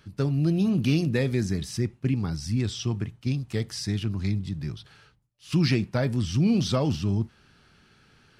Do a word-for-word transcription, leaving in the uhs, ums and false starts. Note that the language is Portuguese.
Então, ninguém deve exercer primazia sobre quem quer que seja no reino de Deus. Sujeitai-vos uns aos outros.